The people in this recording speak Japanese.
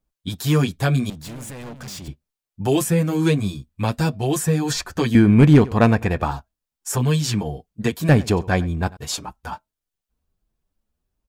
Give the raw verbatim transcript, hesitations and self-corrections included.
勢い民に重税を課し、暴政の上にまた暴政を敷くという無理を取らなければ、その維持もできない状態になってしまった。